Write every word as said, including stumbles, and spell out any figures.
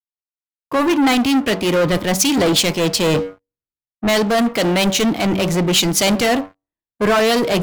Covid nineteen પ્રતિરોધક રસી લઈ શકે છે. Melbourne convention and exhibition centre, royal